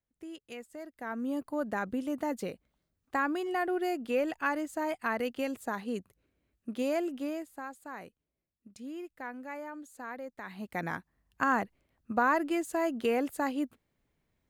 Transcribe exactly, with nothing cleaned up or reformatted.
ᱞᱟᱹᱠᱛᱤ ᱮᱥᱮᱨ ᱠᱟᱹᱢᱤᱭᱟᱹ ᱠᱚ ᱫᱟᱹᱵᱤ ᱞᱮᱫᱟ ᱡᱮ ᱛᱟᱢᱤᱞᱱᱟᱲᱩ ᱨᱮ ᱜᱮᱞᱟᱨᱮᱥᱟᱭ ᱟᱨᱮᱜᱮᱞ ᱥᱟᱹᱦᱤᱛ ᱜᱮᱞ ᱜᱮ ᱥᱟᱥᱟᱭ ᱰᱷᱤᱨ ᱠᱟᱝᱜᱟᱭᱟᱢ ᱥᱟᱸᱲ ᱮ ᱛᱟᱦᱮᱸ ᱠᱟᱱᱟ ᱟᱨ ᱵᱟᱨ ᱜᱮᱥᱟᱭ ᱜᱮᱞ ᱥᱟᱹᱦᱤᱛ